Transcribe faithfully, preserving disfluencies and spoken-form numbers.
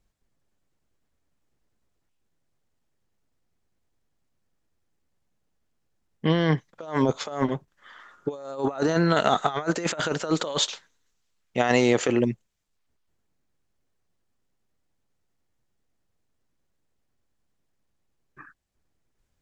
امم فاهمك فاهمك. و- وبعدين عملت ايه في اخر تالتة اصلا؟ يعني في ال...